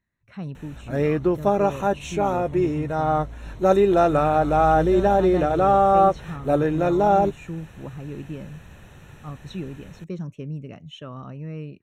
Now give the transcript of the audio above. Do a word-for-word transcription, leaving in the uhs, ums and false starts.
看一部剧，叫做《去我朋友家》，啦哩啦啦啦哩啦哩啦啦，啦哩啦啦，舒服，还有一点，哦，不是有一点，是非常甜蜜的感受啊，因为